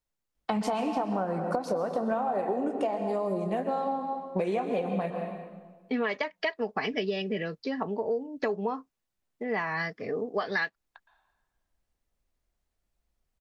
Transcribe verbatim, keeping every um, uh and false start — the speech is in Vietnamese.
Ăn sáng xong rồi có sữa trong đó rồi uống nước cam vô thì nó có bị giống vậy không mày? Nhưng mà chắc cách một khoảng thời gian thì được, chứ không có uống chung á. Tức là kiểu hoặc là